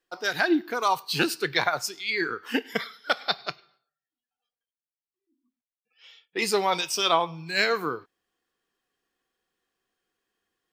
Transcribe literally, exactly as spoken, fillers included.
that. How do you cut off just a guy's ear? He's the one that said, I'll never